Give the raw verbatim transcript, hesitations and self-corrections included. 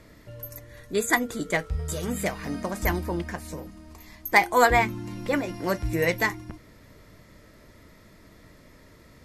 你身體就減少很多傷風咳嗽。第二咧，因為我覺得